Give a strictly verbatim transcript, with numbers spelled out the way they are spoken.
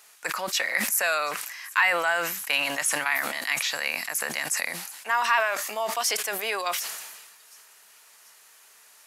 the culture. So I love being in this environment, actually, as a dancer. Now I have a more positive view of